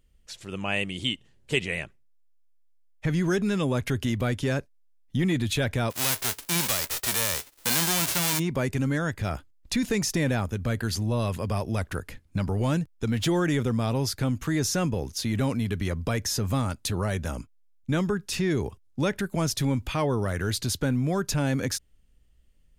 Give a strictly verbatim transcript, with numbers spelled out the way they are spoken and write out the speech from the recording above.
for the Miami Heat. K J M. Have you ridden an electric e-bike yet? You need to check out Electric E-Bike today, the number one selling e-bike in America. Two things stand out that bikers love about Lectric. Number one, the majority of their models come pre-assembled, so you don't need to be a bike savant to ride them. Number two, Lectric wants to empower riders to spend more time ex-